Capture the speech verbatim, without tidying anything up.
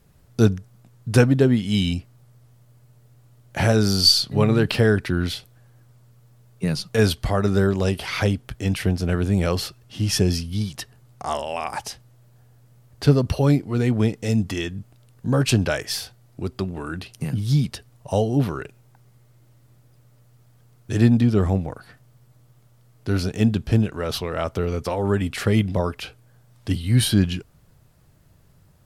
the W W E has one of their characters, yes, as part of their like hype entrance and everything else. He says yeet a lot, to the point where they went and did merchandise with the word yeah. yeet all over it. They didn't do their homework. There's an independent wrestler out there that's already trademarked the usage